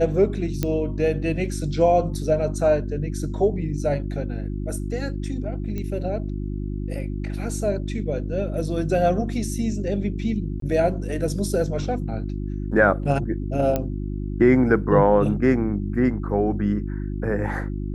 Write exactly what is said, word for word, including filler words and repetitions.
wirklich so der, der nächste Jordan zu seiner Zeit, der nächste Kobe sein könne. Was der Typ abgeliefert hat, ey, krasser Typ halt, ne? Also in seiner Rookie-Season M V P werden, ey, das musst du erstmal schaffen halt. Ja. Äh, gegen LeBron, ja. gegen, gegen Kobe. Äh.